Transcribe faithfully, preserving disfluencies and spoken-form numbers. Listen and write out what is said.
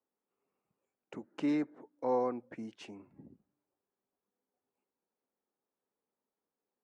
To keep on pitching.